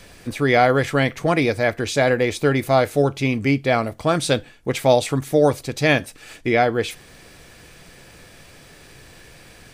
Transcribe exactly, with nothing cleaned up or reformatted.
Three Irish ranked twentieth after Saturday's thirty-five fourteen beatdown of Clemson, which falls from fourth to tenth. The Irish